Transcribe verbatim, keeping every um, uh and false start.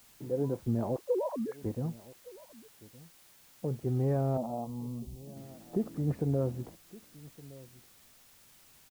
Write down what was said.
Ich werde das mehr aus später. Und je mehr ähm, Stückgegenstände